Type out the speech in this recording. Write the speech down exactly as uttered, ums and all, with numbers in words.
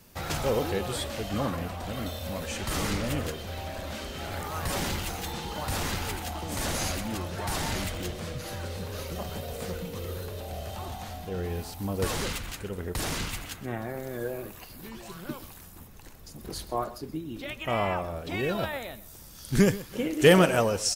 Oh, okay, just ignore me. I don't want to shoot you anyway. There he is. Mother, get over here. Nah, it's not the spot to be. Ah, uh, yeah. Damn it, Ellis.